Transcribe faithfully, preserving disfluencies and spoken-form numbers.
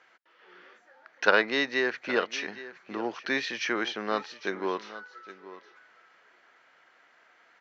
Трагедия в Керчи, двух тысячи восемнадцатый год.